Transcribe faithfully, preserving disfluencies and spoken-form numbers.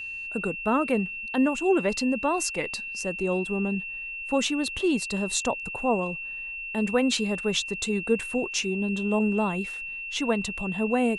"A good bargain, and not all of it in the basket," said the old woman, for she was pleased to have stopped the quarrel, and when she had wished the two good fortune and a long life, she went upon her way again.